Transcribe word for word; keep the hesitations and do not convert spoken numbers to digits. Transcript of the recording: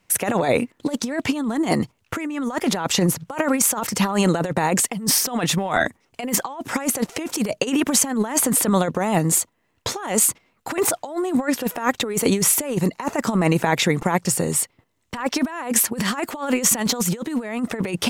Getaway, like European linen, premium luggage options, buttery soft Italian leather bags, and so much more. And is all priced at fifty to eighty percent less than similar brands. Plus, Quince only works with factories that use safe and ethical manufacturing practices. Pack your bags with high-quality essentials you'll be wearing for vacation.